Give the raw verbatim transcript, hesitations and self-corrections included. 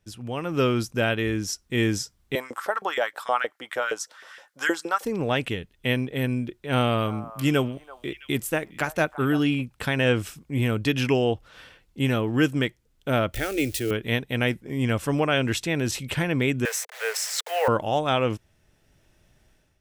is one of those that is is incredibly iconic because there's nothing like it, and and um you know it's that got that early kind of you know digital you know rhythmic uh pounding to it, and and I you know from what I understand is he kind of made this this score all out of